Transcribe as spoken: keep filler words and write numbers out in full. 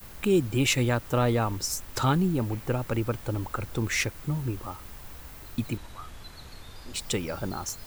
के देशयात्रायां स्थानीयमुद्रापरिवर्तनं कर्तुं शक्नोमि वा इति मम निश्चयः नास्ति।